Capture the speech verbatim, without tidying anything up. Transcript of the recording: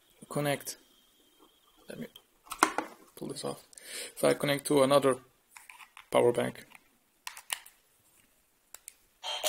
connect, let me pull this off. If I connect to another power bank,